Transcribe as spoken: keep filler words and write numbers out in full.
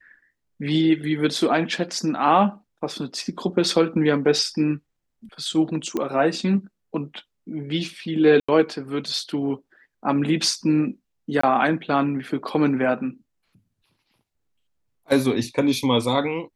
Wie, wie würdest du einschätzen, A, was für eine Zielgruppe sollten wir am besten versuchen zu erreichen? Und wie viele Leute würdest du am liebsten ja einplanen, wie viel kommen werden? Also ich kann dir schon mal sagen,